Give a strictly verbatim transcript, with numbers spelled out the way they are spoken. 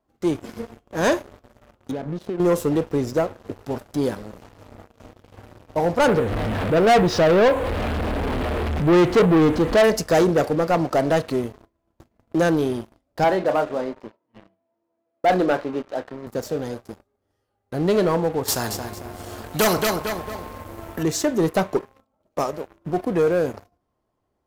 te hein ya biso nyonso nde président porté yango on comprendre banga bisayo boyete boyete kare tikaimba komaka mukanda ke nani kare gabazwa ete bandi makivit accréditation na ete na ndenge na moko ça ça donc donc donc le chef de l'état pardon beaucoup d'erreurs